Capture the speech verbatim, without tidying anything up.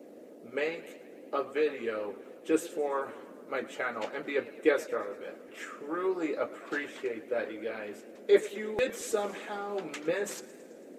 make a video just for my channel and be a guest star of it. Truly appreciate that, you guys. If you did somehow miss